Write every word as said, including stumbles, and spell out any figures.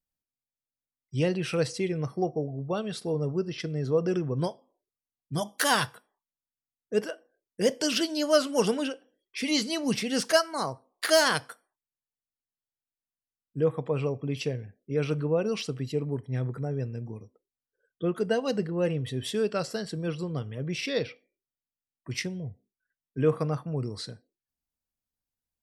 Я лишь растерянно хлопал губами, словно вытащенная из воды рыба. Но... Но как? Это... Это же невозможно! Мы же через Неву, через канал! Как? Леха пожал плечами. Я же говорил, что Петербург необыкновенный город. Только давай договоримся, все это останется между нами. Обещаешь? Почему? Леха нахмурился.